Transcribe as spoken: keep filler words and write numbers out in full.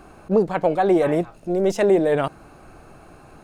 หมึกผัดผงกะหรี่อันนี้นี่มิชลินเลยเนาะ